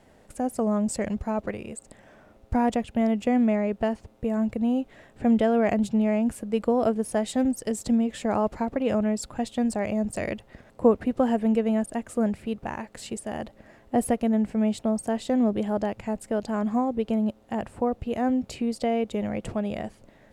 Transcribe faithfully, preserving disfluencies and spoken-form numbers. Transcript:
access along certain properties. Project manager Mary Beth Bianconi from Delaware Engineering said the goal of the sessions is to make sure all property owners' questions are answered. Quote, people have been giving us excellent feedback, she said. A second informational session will be held at Catskill Town Hall beginning at four p.m. Tuesday, January twentieth.